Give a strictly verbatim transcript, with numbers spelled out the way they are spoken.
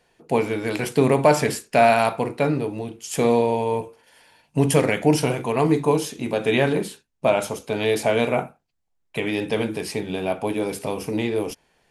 Pues desde el resto de Europa se está aportando mucho, muchos recursos económicos y materiales para sostener esa guerra, que evidentemente sin el apoyo de Estados Unidos